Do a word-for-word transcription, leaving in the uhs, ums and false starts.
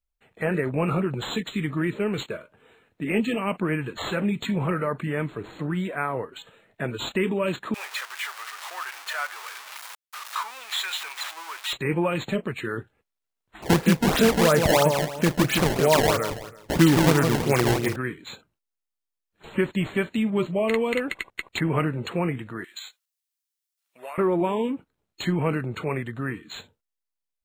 and a one hundred sixty degree thermostat. The engine operated at seventy-two hundred R P M for three hours, and the stabilized cooling temperature was recorded and tabulated. Cooling system fluid stabilized temperature, fifty percent glycol, fifty percent water, two hundred twenty-one degrees. fifty fifty with water wetter, two hundred twenty degrees. Water alone, two hundred twenty degrees.